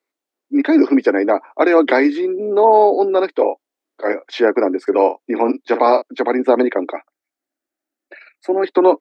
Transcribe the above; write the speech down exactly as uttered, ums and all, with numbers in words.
二階堂ふみじゃないな。あれは外人の女の人が主役なんですけど、日本、ジャパ、ジャパニーズアメリカンか。その人の